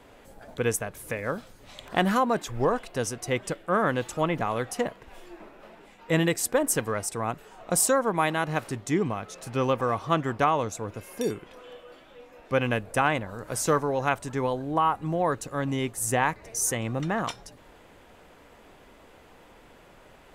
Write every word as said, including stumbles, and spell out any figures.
But is that fair? And how much work does it take to earn a twenty dollar tip? In an expensive restaurant, a server might not have to do much to deliver one hundred dollars worth of food. But in a diner, a server will have to do a lot more to earn the exact same amount.